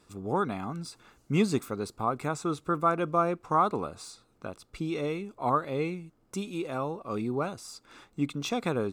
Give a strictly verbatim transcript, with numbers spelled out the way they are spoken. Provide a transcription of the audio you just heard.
war nouns. Music for this podcast was provided by Pradelous. That's P A R A D E L O U S. You can check out his